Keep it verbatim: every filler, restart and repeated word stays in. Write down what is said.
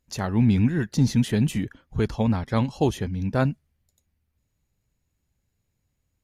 假如明日进行选举，会投哪张候选名单？